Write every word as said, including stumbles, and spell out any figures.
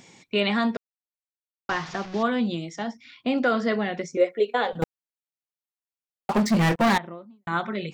tienes antojo de pastas boloñesas, entonces, bueno, te sigo explicando. No cocinar con arroz ni nada por el